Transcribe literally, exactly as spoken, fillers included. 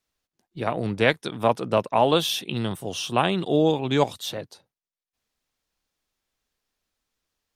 Hja ûntdekt wat dat alles yn in folslein oar ljocht set.